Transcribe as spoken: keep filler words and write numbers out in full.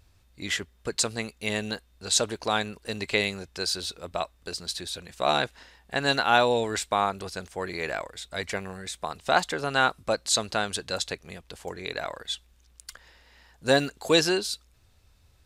you should put something in the subject line indicating that this is about Business two seventy-five, and then I will respond within forty-eight hours. I generally respond faster than that, but sometimes it does take me up to forty-eight hours. Then quizzes.